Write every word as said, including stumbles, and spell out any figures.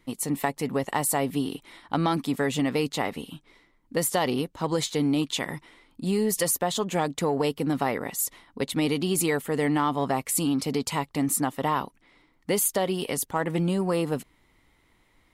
It's infected with S I V, a monkey version of H I V. The study, published in Nature, used a special drug to awaken the virus, which made it easier for their novel vaccine to detect and snuff it out. This study is part of a new wave of